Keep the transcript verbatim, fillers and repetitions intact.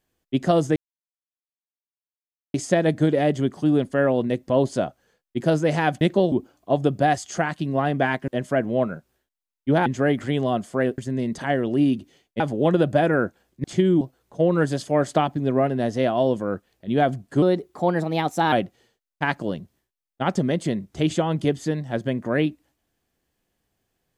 because they, they set a good edge with Clelin Ferrell and Nick Bosa, because they have nickel of the best tracking linebacker and Fred Warner. You have Dre Greenlaw and Frailers in the entire league. You have one of the better two corners as far as stopping the run in Isaiah Oliver, and you have good corners on the outside tackling. Not to mention, Tayshaun Gibson has been great.